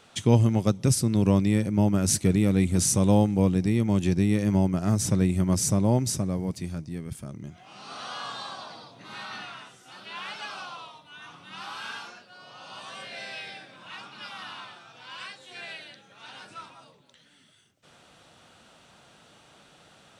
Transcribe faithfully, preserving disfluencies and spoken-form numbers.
دانشگاه مقدس و نورانی امام عسکری علیه السلام، والده ماجده امام عصر علیهم السلام، صلواتی هدیه بفرمایید.